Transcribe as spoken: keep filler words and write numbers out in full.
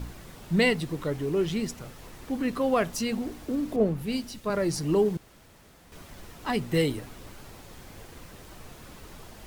médico cardiologista, publicou o artigo Um Convite para Slow. A ideia